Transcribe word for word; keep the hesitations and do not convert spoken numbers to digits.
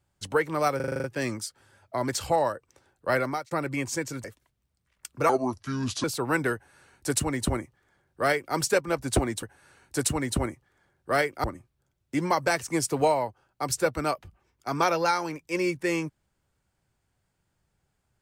It's breaking a lot of things. Um, it's hard, right? I'm not trying to be insensitive, but I refuse to surrender to twenty twenty, right? I'm stepping up to twenty to twenty twenty, right? Even my back's against the wall, I'm stepping up. I'm not allowing anything